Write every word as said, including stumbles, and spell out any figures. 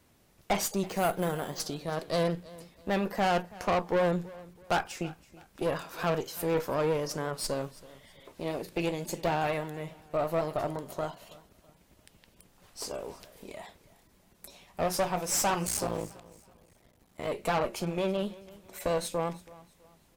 S D card, no not S D card, um, mem card problem, battery, yeah, I've had it three or four years now, so, you know, it's beginning to die on me, but I've only got a month left, so, yeah. I also have a Samsung uh, Galaxy Mini, the first one,